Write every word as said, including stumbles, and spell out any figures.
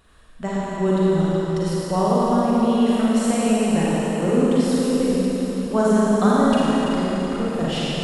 That would not disqualify me from saying that road sweeping was an unattractive profession.